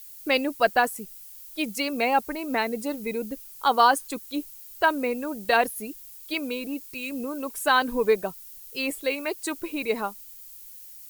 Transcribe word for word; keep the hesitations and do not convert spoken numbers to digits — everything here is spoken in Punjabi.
ਮੈਨੂੰ ਪਤਾ ਸੀ ਕੀ ਜੇ ਮੈਂ ਆਪਣੇ ਮੈਨੇਜਰ ਵਿਰੁੱਧ ਆਵਾਜ਼ ਚੁੱਕੀ ਤਾਂ ਮੈਨੂੰ ਡਰ ਸੀ ਕੀ ਮੇਰੀ ਟੀਮ ਨੂੰ ਨੁਕਸਾਨ ਹੋਵੇਗਾ, ਇਸ ਲਈ ਮੈਂ ਚੁੱਪ ਹੀ ਰਿਹਾ।